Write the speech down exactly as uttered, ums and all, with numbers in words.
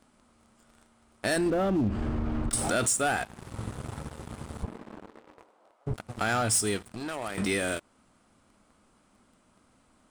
And, um, that's that. I honestly have no idea